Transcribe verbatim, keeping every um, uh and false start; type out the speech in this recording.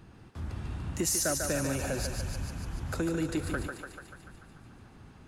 This subfamily has clearly different